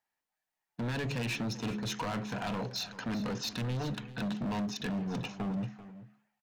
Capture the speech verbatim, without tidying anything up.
The medications that are prescribed for adults come in both stimulant and non-stimulant form.